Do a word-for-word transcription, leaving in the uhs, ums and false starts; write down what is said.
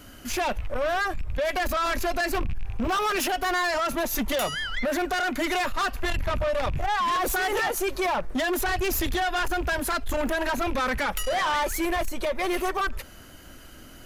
शत पेटस आठ शत नवन शतन आय मे स्केब मे तरह फिक्र हथ पेट कपर स्केब ये सात स्केब आसान तम सात ूंठन ग बरकत स्केब